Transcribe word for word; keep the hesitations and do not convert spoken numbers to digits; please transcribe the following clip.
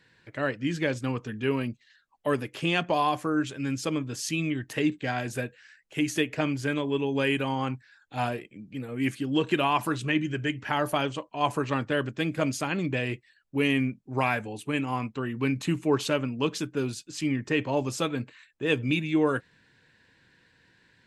like, all right, these guys know what they're doing, are the camp offers, and then some of the senior tape guys that K-State comes in a little late on. Uh, you know, if you look at offers, maybe the big Power Five offers aren't there, but then comes signing day, when Rivals, when On Three, when two forty-seven looks at those senior tape, all of a sudden they have meteoric